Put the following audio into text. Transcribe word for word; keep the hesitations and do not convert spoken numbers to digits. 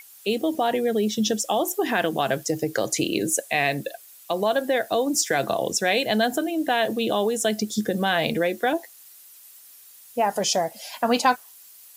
able-bodied relationships also had a lot of difficulties and a lot of their own struggles, right? And that's something that we always like to keep in mind, right, Brooke? Yeah, for sure. And we talk